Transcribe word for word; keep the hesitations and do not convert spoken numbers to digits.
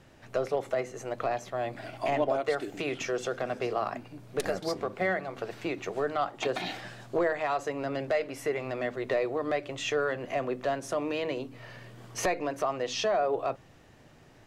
those little faces in the classroom and what their students. futures are going to be like. Because Absolutely. we're preparing them for the future. We're not just warehousing them and babysitting them every day. We're making sure, and, and we've done so many segments on this show of